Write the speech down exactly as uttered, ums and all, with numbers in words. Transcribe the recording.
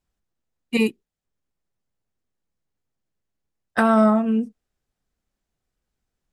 Sí. Am,